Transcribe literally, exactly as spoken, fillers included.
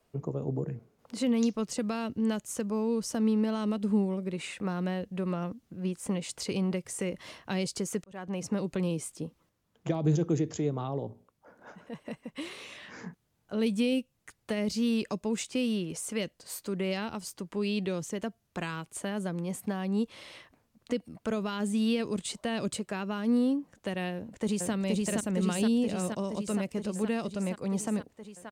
doplňkové obory. Že není potřeba nad sebou samými lámat hůl, když máme doma víc než tři indexy a ještě si pořád nejsme úplně jistí. Já bych řekl, že tři je málo. Lidi, kteří opouštějí svět studia a vstupují do světa práce a zaměstnání, ty provází je určité očekávání, které, kteří sami, kteří které sami mají, kteří o, o tom, jak je to bude, o tom, jak oni sami